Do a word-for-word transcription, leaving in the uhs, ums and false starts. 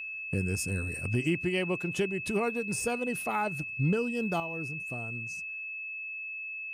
in this area. The E P A will contribute two hundred seventy-five million dollars in funds